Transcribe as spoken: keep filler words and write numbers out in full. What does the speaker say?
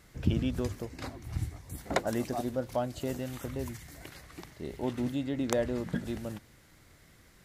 खीरी दोस्तों अली तकरीबन पाँच छे दिन कड्ढे दी ते ओह दूजी जेह्ड़ी वैड है ओह तकरीबन